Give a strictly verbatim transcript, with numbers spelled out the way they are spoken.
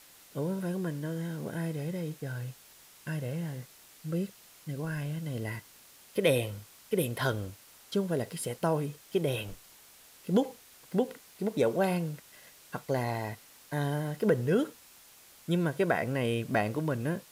Ủa không phải của mình đâu, của ai để đây trời? Ai để là không biết. Này của ai á? Này là cái đèn, cái đèn thần, chứ không phải là cái xẻ tôi, cái đèn, cái bút, cái bút, cái bút dạ quang, hoặc là à, cái bình nước. Nhưng mà cái bạn này, bạn của mình á,